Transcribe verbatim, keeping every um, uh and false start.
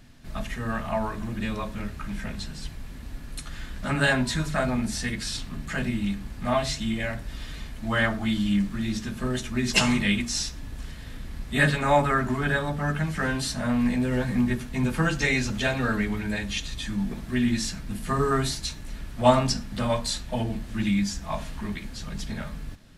after our Groovy Developer conferences. And then two thousand six, a pretty nice year, where we released the first release candidates. Yet another Groovy Developer conference, and in the, in the in the first days of January we managed to release the first one point oh release of Groovy. So it's been a